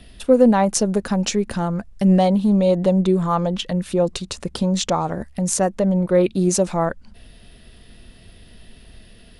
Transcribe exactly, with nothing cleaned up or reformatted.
where the knights of the country come, and then he made them do homage and fealty to the king's daughter, and set them in great ease of heart.